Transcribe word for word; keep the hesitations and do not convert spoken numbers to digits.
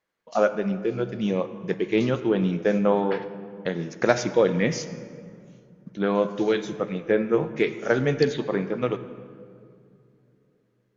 A ver, de Nintendo he tenido, de pequeño tuve Nintendo, el clásico, el N E S. Luego tuve el Super Nintendo, que realmente el Super Nintendo lo